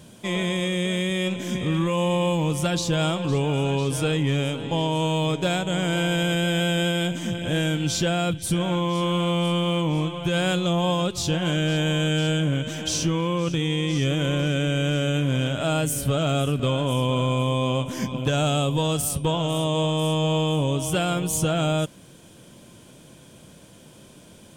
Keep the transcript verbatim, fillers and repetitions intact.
روزشم روزه مادره، امشب تو دلها چه شوریه، از فردا دواس بازم سر